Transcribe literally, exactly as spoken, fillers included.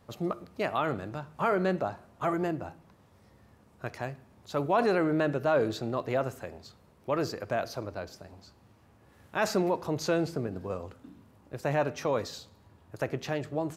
Yeah, I remember. I remember. I remember. Okay? So why did I remember those and not the other things? What is it about some of those things? Ask them what concerns them in the world. If they had a choice, if they could change one